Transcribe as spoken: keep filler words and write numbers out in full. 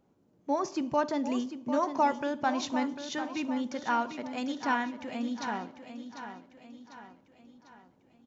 Most importantly, no corporal punishment should be meted out at any time to any child.